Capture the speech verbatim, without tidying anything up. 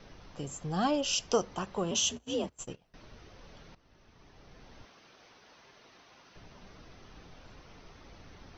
Ты знаешь, что такое Швеция?